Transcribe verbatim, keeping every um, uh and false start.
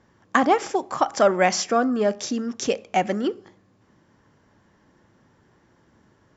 Are there food courts or restaurants near Kim Keat Avenue?